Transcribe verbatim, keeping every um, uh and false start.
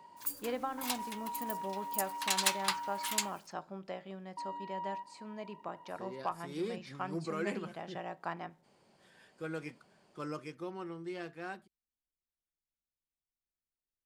Երևանում ընդդիմությունը բողոքի ակցիաներ է անցկացնում Արցախում տեղի ունեցող իրադարձությունների պատճառով պահանջում է իշխանությունների հրաժարականը։